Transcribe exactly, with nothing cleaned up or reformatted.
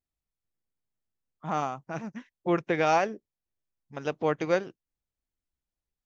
हाँ पुर्तगाल, मतलब पोर्टुगल।